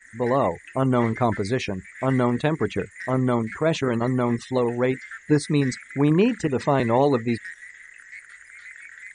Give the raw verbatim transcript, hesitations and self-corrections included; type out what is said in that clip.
Below, unknown composition, unknown temperature, unknown pressure, and unknown flow rate. This means we need to define all of these